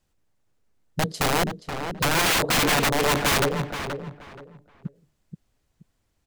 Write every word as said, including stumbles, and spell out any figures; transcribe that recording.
nhất trí.